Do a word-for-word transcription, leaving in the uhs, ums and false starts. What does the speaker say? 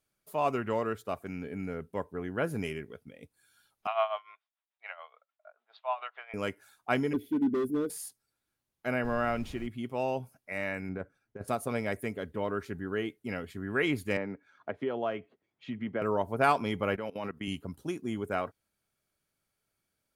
father-daughter stuff in in the book really resonated with me. Um, you know, this father feeling like I'm in a shitty business and I'm around shitty people, and that's not something I think a daughter should be ra- you know, should be raised in. I feel like she'd be better off without me, but I don't want to be completely without